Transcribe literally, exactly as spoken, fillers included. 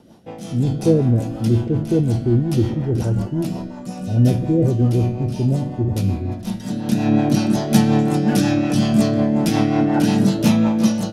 Nous sommes le septième pays le plus attractif en matière d'investissement étranger.